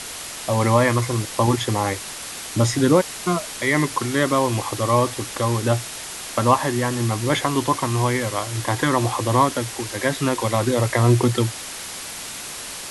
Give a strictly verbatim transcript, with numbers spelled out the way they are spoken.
او روايه مثلا ما تطولش معايا. بس دلوقتي بقى ايام الكليه بقى والمحاضرات والجو ده، فالواحد يعني ما بيبقاش عنده طاقه ان هو يقرا. انت هتقرا محاضراتك وسكاشنك ولا هتقرا كمان كتب؟